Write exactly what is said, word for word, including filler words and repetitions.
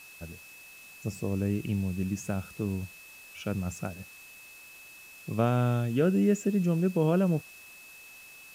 مثلا سوالای این مدلی سخت و شاید مسخره. و یاد یه سری جمله باحالم